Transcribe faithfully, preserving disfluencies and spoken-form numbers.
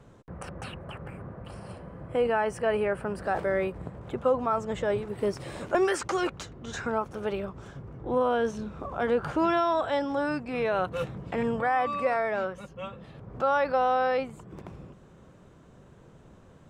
Hey guys, Scotty here from Skyberry. Two Pokemon's I'm gonna show you because I misclicked to turn off the video. Was Articuno and Lugia and Red Gyarados. Bye guys.